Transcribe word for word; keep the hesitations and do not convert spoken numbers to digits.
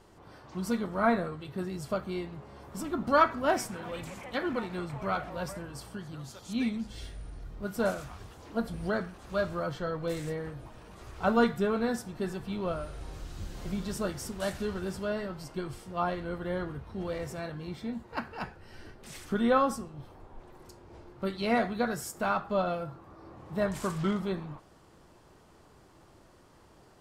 Looks like a Rhino because he's fucking... He's like a Brock Lesnar. Like, everybody knows Brock Lesnar is freaking huge. Let's, uh... Let's web, web rush our way there. I like doing this because if you, uh... If you just, like, select over this way, I'll just go flying over there with a cool-ass animation. It's pretty awesome. But, yeah, we gotta stop, uh... them from moving...